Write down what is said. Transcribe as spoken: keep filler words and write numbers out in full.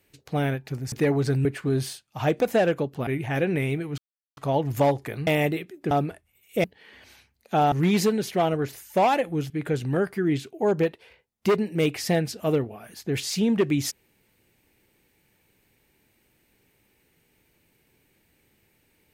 planet to this. There was a which was a hypothetical planet. It had a name. It was called Vulcan, and it um and, uh, reason astronomers thought it was because Mercury's orbit didn't make sense otherwise. There seemed to be